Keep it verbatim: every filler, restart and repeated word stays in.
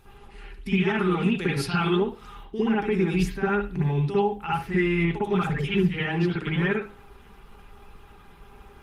tirarlo ni pensarlo. Una periodista montó hace poco más de quince años el primer